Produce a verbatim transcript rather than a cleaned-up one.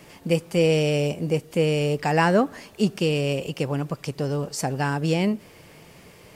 de este, de este calado y que, y que, bueno, pues que todo salga bien.